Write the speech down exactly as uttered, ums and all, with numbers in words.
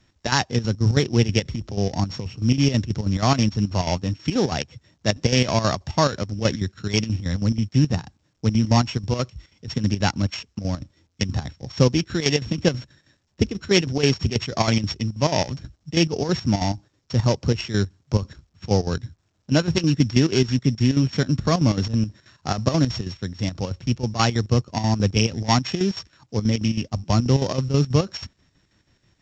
that is a great way to get people on social media and people in your audience involved and feel like that they are a part of what you're creating here. And when you do that, when you launch your book, it's going to be that much more impactful. So be creative. Think of think of creative ways to get your audience involved, big or small, to help push your book forward. Another thing you could do is you could do certain promos and uh, bonuses, for example. If people buy your book on the day it launches, or maybe a bundle of those books,